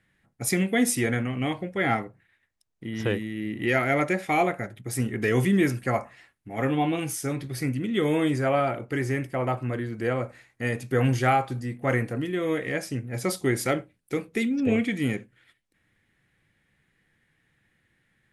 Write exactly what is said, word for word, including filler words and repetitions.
Assim, eu não conhecia, né? Não, não acompanhava. Sei. E, e ela, ela até fala, cara, tipo assim, daí eu vi mesmo que ela mora numa mansão, tipo assim, de milhões. Ela, o presente que ela dá pro marido dela é, tipo, é um jato de quarenta milhões. É assim, essas coisas, sabe? Então tem Sim. muito dinheiro.